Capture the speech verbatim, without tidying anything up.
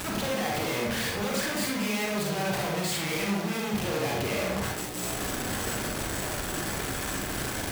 Play that game. Well, let's go through the annals of N F L history and really play that game.